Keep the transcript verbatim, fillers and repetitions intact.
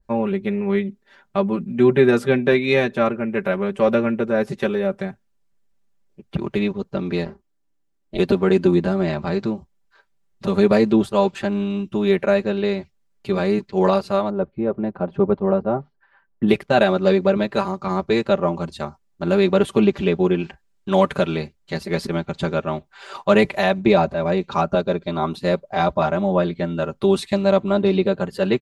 हूँ, लेकिन वही, अब ड्यूटी दस घंटे की है, चार घंटे ट्रैवल, चौदह घंटे तो ऐसे ही चले जाते हैं। ड्यूटी भी बहुत लंबी है। ये तो बड़ी दुविधा में है भाई तू। तो फिर भाई दूसरा ऑप्शन तू ये ट्राई कर ले कि भाई थोड़ा सा मतलब कि अपने खर्चों पे थोड़ा सा लिखता रहे। मतलब एक बार मैं कहाँ कहाँ पे कर रहा हूँ खर्चा, मतलब एक बार उसको लिख ले पूरी, नोट कर ले कैसे कैसे मैं खर्चा कर रहा हूँ। और एक ऐप भी आता है भाई, खाता करके नाम से ऐप ऐप आ रहा है मोबाइल के अंदर, तो उसके अंदर अपना डेली का खर्चा लिख।